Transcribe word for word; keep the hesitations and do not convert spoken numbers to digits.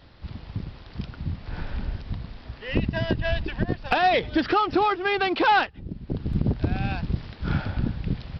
Hey, just come towards me, then cut!